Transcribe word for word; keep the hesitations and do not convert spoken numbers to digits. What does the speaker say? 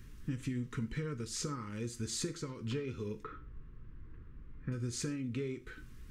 If you compare the size, the six aught J hook has the same gape